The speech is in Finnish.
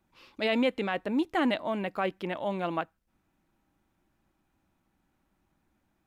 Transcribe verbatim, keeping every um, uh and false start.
Mä jäin miettimään, että mitä ne on ne kaikki ne ongelmat,